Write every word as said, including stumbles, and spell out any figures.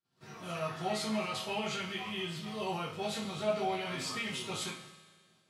posebno raspoložen i ovaj, posebno zadovoljan s tim što se